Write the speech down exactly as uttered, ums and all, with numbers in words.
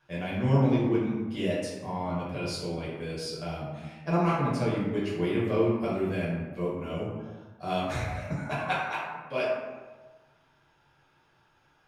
And I normally wouldn't get on a pedestal like this, um, and I'm not gonna tell you which way to vote other than vote no, um, but